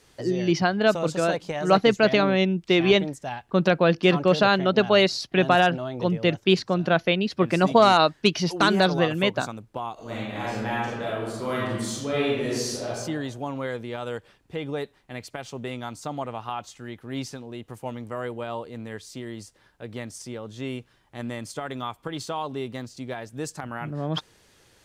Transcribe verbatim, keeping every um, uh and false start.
Lisandra, porque lo hace prácticamente bien contra cualquier cosa. No te puedes preparar counter picks contra Phoenix porque no juega picks standards del meta. Piglet and Xpecial being on somewhat of a hot streak recently, performing very well in their series against C L G, and then starting off pretty solidly against you guys this time around.